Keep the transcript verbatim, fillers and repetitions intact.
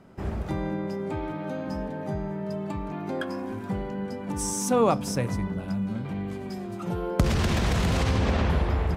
It's so upsetting, man.